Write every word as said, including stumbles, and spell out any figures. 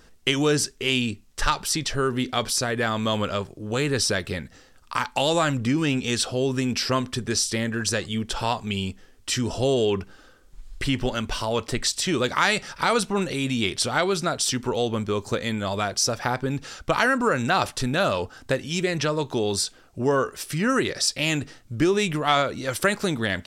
It was a topsy-turvy, upside-down moment of, wait a second, I, all I'm doing is holding Trump to the standards that you taught me to hold people in politics too. Like I, I was born in eighty-eight, so I was not super old when Bill Clinton and all that stuff happened, but I remember enough to know that evangelicals were furious, and Billy uh, Franklin Graham